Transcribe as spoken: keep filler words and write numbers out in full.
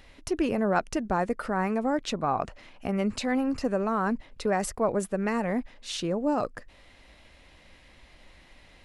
to be interrupted by the crying of Archibald, and then turning to the lawn to ask what was the matter, she awoke.